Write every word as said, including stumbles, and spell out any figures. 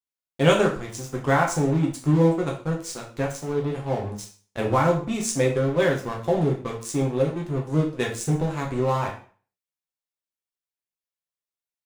In other places, the grass and weeds grew over the hearths of desolated homes, and wild beasts made their lairs where homely folk seemed lately to have lived their simple happy life.